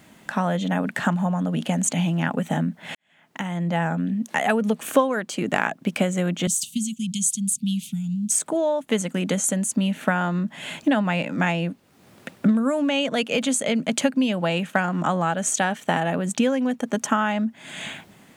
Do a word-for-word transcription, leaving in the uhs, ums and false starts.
college, and I would come home on the weekends to hang out with him. And um, I, I would look forward to that because it would just physically distance me from school, physically distance me from, you know, my my roommate. Like it just, it, it took me away from a lot of stuff that I was dealing with at the time.